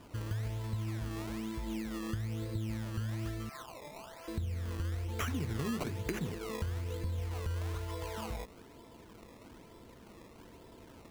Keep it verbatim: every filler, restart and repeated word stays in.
Pretty moving, isn't it?